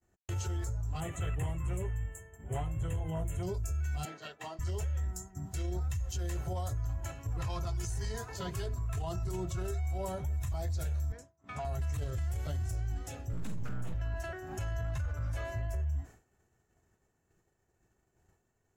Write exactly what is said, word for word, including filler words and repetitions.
Mic check one two, one two one two. Mic check one two, two three four. We're out on the scene. Check it. One two three four. Mic check. All right, clear. Thanks.